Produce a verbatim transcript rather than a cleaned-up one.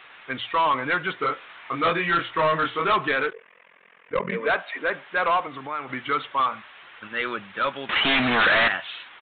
and strong, and they're just a, another year stronger, so they'll get it. They'll be that that that offensive line will be just fine. And they would double team your ass.